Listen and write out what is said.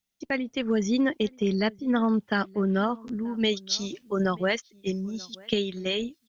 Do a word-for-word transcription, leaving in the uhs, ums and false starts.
Les municipalités voisines étaient Lappeenranta au nord, Luumäki au nord-ouest et Mihinkälä